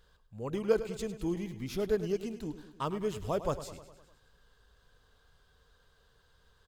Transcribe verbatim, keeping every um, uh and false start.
Modular kitchen তৈরির বিষয়টা নিয়ে কিন্তু আমি বেশ ভয় পাচ্ছি।